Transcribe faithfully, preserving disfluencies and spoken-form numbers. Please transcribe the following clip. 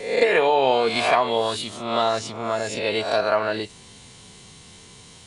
o diciamo si fuma, si fuma una sigaretta tra una lezione.